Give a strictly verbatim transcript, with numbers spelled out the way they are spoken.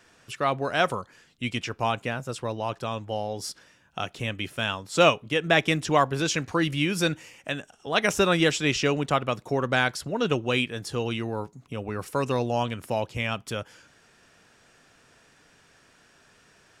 Subscribe wherever you get your podcast. That's where Locked On Vols uh, can be found. So getting back into our position previews, and and like I said on yesterday's show, when we talked about the quarterbacks, wanted to wait until you were you know we were further along in fall camp to